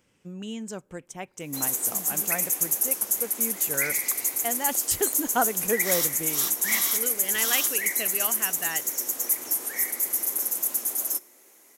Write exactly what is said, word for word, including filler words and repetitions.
means of protecting myself. I'm trying to predict the future, and that's just not a good way to be. Absolutely. And I like what you said. We all have that